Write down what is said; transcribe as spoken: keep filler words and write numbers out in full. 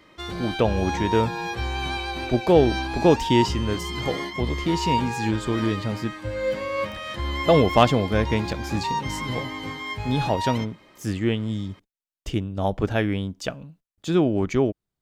互动，我觉得不够不够贴心的时候，我说贴心的意思就是说，有点像是当我发现我在跟你讲事情的时候，你好像只愿意听，然后不太愿意讲。就是我觉得我